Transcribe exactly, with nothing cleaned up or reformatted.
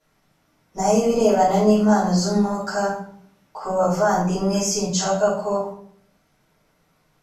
Naho ibirebana n'impano z'Umwuka ku bavandimwe, sinshaka ko